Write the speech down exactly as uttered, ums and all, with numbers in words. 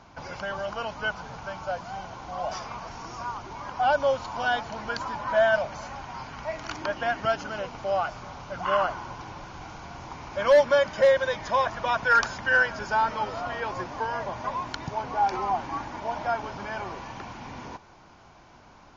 Because they were a little different than things I'd seen before. On those flags were listed battles that that regiment had fought and won. And old men came and they talked about their experiences on those fields in Burma. One guy won. One guy was in Italy.